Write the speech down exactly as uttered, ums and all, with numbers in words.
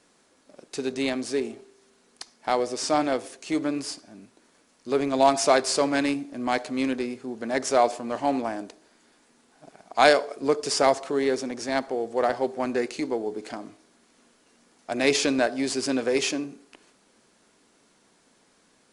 to the D M Z. How as a son of Cubans and living alongside so many in my community who have been exiled from their homeland, I look to South Korea as an example of what I hope one day Cuba will become. A nation that uses innovation